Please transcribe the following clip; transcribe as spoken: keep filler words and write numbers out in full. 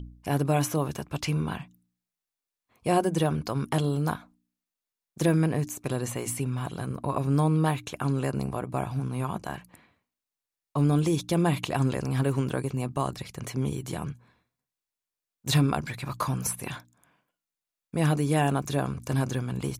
Jag hade bara sovit ett par timmar. Jag hade drömt om Elna. Drömmen utspelade sig i simhallen och av någon märklig anledning var det bara hon och jag där. Om någon lika märklig anledning hade hon dragit ner baddräkten till midjan. Drömmar brukar vara konstiga. Men jag hade gärna drömt den här drömmen lite